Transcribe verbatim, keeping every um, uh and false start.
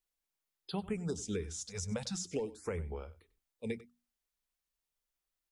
Topping this list is Metasploit Framework, an